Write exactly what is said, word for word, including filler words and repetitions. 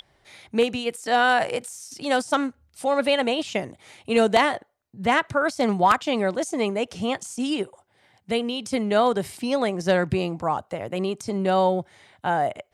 Maybe it's, uh, it's you know, some form of animation. You know, that that person watching or listening, they can't see you. They need to know the feelings that are being brought there. They need to know uh,